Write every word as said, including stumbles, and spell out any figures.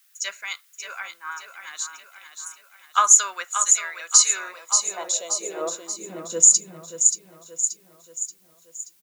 different. You are not imagining it. Also with scenario two, you mentioned, you know, just, just, just, just, just.